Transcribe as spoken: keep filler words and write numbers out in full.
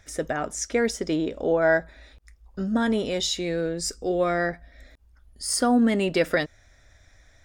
It's about scarcity or money issues or so many different